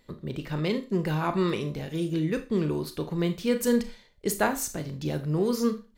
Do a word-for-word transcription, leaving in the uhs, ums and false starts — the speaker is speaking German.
und Medikamentengaben in der Regel lückenlos dokumentiert sind, ist das bei den Diagnosen